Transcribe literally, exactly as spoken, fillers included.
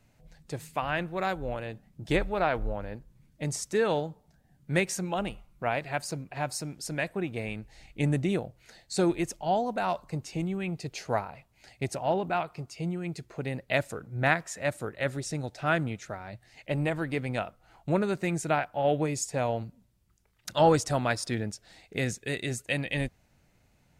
to find what I wanted, get what I wanted, and still make some money, right? Have some have some some equity gain in the deal. So it's all about continuing to try. It's all about continuing to put in effort, max effort every single time you try, and never giving up. One of the things that I always tell always tell my students is is and, and it,